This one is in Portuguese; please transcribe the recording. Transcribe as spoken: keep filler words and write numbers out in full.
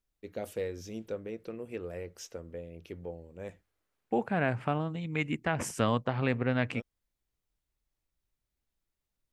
De cafezinho também, tô no relax também, que bom, né? Pô, cara, falando em meditação, eu tava lembrando aqui